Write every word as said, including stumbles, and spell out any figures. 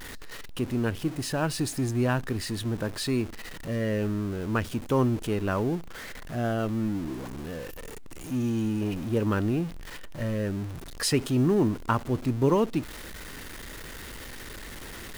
και την αρχή της άρσης της διάκρισης μεταξύ ε, μαχητών και λαού, ε, οι Γερμανοί ε, ξεκινούν από την πρώτη